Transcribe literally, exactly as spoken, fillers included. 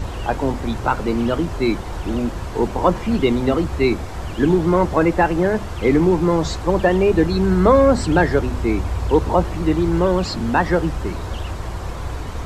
accompli par des minorités ou au profit des minorités. Le mouvement prolétarien est le mouvement spontané de l'immense majorité, au profit de l'immense majorité.